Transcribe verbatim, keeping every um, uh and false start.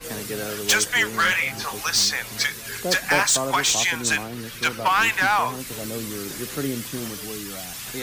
Kind of get out of the way. Just be ready to listen, to, to ask questions and to find out. Because I know you're, you're pretty in tune with where you're at. Yeah.